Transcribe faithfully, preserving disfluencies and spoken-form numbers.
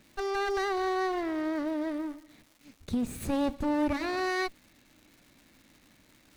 किससे पुराना